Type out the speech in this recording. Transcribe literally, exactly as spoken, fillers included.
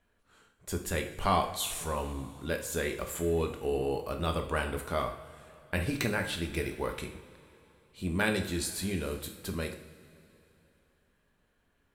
to take parts from, let's say, a Ford or another brand of car, and he can actually get it working. He manages to, you know, to, to make